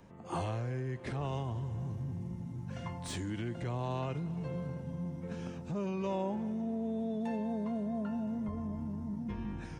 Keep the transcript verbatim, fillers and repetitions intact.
I come to the garden alone.